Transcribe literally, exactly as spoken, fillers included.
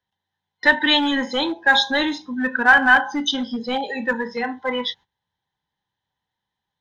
Тӗпренелсен кашни республикӑра наци чӗлхисен ыйтӑвӗсем пӗрешкӗ.